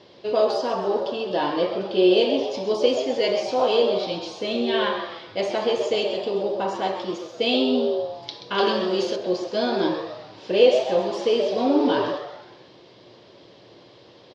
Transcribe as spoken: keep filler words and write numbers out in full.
Qual é o sabor que dá, né? Porque ele, se vocês fizerem só ele, gente, sem a, essa receita que eu vou passar aqui, sem a linguiça toscana fresca, vocês vão amar.